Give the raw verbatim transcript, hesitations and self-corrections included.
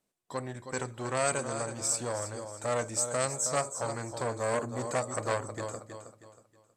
Con il perdurare della missione, tale distanza aumentò da orbita ad orbita.